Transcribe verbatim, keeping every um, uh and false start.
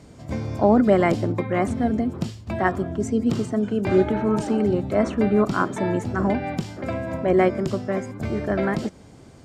और bell icon को press कर दें ताकि किसी भी किस्म की ब्यूटीफुल सी लेटेस्ट वीडियो आपसे मिस ना हो। बेल आइकन को प्रेस करना